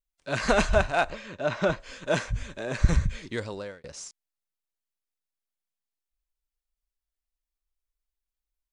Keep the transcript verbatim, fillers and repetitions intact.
You're hilarious.